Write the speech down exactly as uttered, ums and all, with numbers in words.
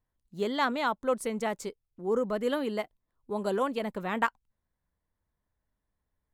எல்லாமே அப்லோட் செஞ்சாச்சு, ஒரு பதிலும் இல்ல. உங்க லோன் எனக்கு வேண்டாம்.